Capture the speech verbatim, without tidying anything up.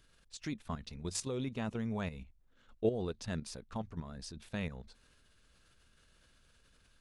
Street fighting was slowly gathering way. All attempts at compromise had failed.